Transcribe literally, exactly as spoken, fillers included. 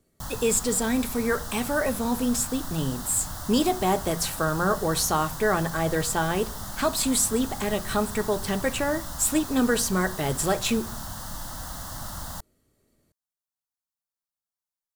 is designed for your ever-evolving sleep needs. Need a bed that's firmer or softer on either side? Helps you sleep at a comfortable temperature? Sleep Number smart beds let you